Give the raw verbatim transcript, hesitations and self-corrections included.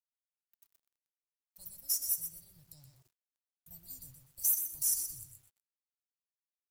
Podemos encender el motor. Ramiro, es imposible.